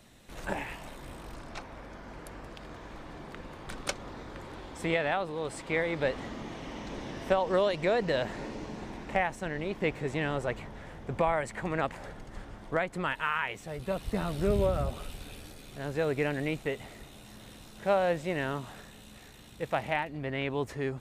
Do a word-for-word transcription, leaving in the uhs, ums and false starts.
So yeah, that was a little scary, but felt really good to pass underneath it because, you know, it was like the bar is coming up right to my eyes. So I ducked down real low and I was able to get underneath it because, you know, if I hadn't been able to,